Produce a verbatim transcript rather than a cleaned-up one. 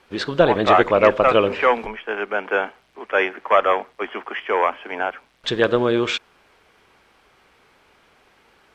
Biskup dalej o, będzie tak, wykładał patrologię. W ciągu myślę, że będę tutaj wykładał ojców Kościoła seminarium. Czy wiadomo już,